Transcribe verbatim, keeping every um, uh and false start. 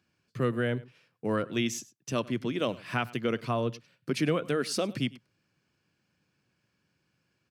program, or at least tell people you don't have to go to college. But you know what? There are some people